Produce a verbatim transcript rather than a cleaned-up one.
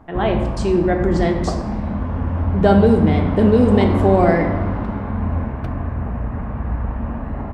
life to represent the movement, the movement for